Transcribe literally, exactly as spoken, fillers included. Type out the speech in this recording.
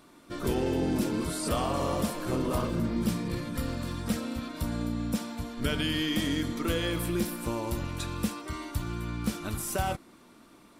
Ghosts of Culloden, many bravely fought and sad.